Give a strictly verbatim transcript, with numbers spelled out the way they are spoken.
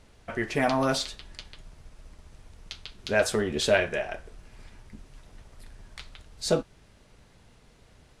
up your channel list, that's where you decide that. So